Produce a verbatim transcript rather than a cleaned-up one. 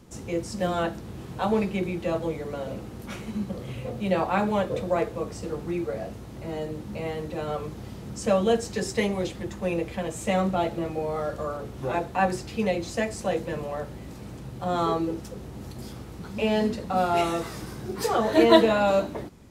It's not, I want to give you double your money. You know, I want to write books that are reread. And, and um, so let's distinguish between a kind of soundbite memoir or right. I, I was a teenage sex slave memoir. Um, and, uh, no, and, uh,